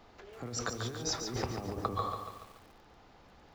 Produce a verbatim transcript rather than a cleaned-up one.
расскажи о своих навыках.